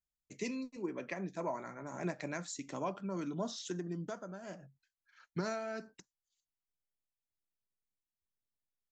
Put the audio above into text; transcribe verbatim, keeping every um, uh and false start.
يقتلني ويرجعني تبعه. انا انا انا كنفسي كراجنر اللي مص اللي من امبابه مات مات.